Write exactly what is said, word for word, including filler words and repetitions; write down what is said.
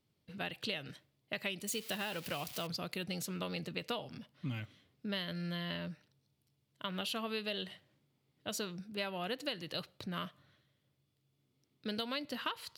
verkligen. Jag kan inte sitta här och prata om saker och ting som de inte vet om. Nej. Men eh, annars så har vi väl... Alltså, vi har varit väldigt öppna. Men de har inte haft